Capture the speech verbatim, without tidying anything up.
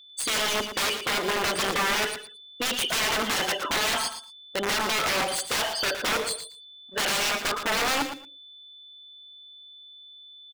saying based on windows and doors. Each item has a cost, the number of steps or coats that I am performing,